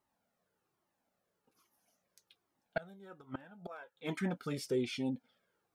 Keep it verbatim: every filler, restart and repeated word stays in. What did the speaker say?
And then you have the Man in Black entering the police station,